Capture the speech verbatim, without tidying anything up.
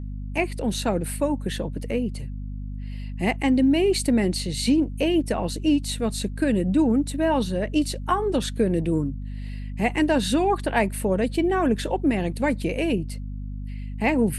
echt ons zouden focussen op het eten. He, en de meeste mensen zien eten als iets wat ze kunnen doen, terwijl ze iets anders kunnen doen. He, en dat zorgt er eigenlijk voor dat je nauwelijks opmerkt wat je eet. He, hoe